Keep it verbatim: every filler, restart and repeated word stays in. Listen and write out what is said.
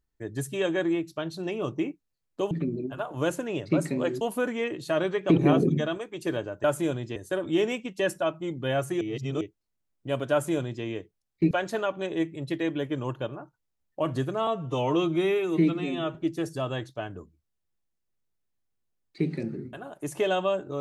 जिसकी अगर ये एक्सपेंशन नहीं होती तो है ना, वैसे नहीं है बस तो फिर ये शारीरिक अभ्यास वगैरह में पीछे रह जाते हैं। बयासी होनी चाहिए, सिर्फ ये नहीं कि चेस्ट आपकी बयासी या पचासी होनी चाहिए। एक्सपेंशन आपने एक इंची टेप लेके नोट करना, और जितना आप दौड़ोगे उतना ही आपकी चेस्ट ज्यादा एक्सपैंड होगी, ठीक है ना। इसके अलावा